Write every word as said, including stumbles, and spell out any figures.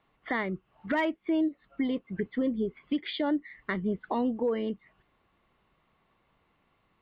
time, writing split between his fiction and his ongoing